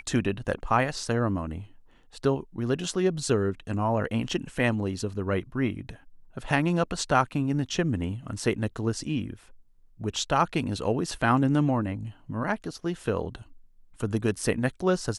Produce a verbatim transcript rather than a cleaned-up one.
instituted that pious ceremony, still religiously observed in all our ancient families of the right breed, of hanging up a stocking in the chimney on Saint Nicholas Eve, which stocking is always found in the morning, miraculously filled. For the good Saint Nicholas has